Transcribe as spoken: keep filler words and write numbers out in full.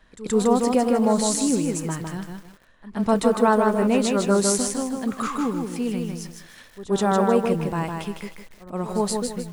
It was altogether a more serious matter, and partook rather of the nature of those subtle and cruel feelings which are awakened by a kick or a horsewhip.